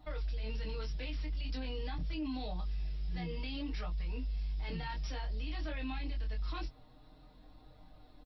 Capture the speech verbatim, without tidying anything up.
claims, and he was basically doing nothing more than name dropping, and that uh, leaders are reminded that the Constitution